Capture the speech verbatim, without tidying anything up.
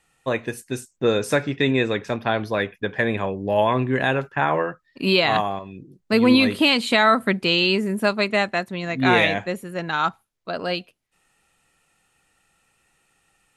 Like this this the sucky thing is like sometimes like depending how long you're out of power, Yeah. um Like when you you like can't shower for days and stuff like that, that's when you're like, all right, yeah. this is enough. But like